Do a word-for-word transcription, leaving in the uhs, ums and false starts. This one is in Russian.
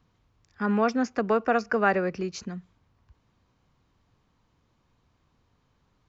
а можно с тобой поразговаривать лично